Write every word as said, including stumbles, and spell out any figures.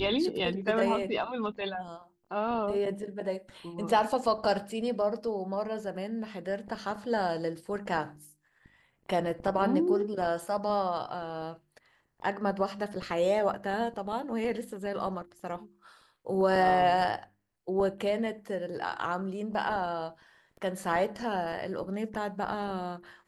تخيلي شوفي يعني تامر حسني البدايات. اول ما طلع. اه، اه. هي دي البداية. انت و- عارفة فكرتيني برضو مرة زمان حضرت حفلة للفور كاتس. كانت طبعا مم. نيكول صبا آه، أجمد واحدة في الحياة وقتها طبعا، وهي لسه زي القمر بصراحة. و... اه. وكانت ال- عاملين بقى، كان ساعتها الأغنية بتاعت بقى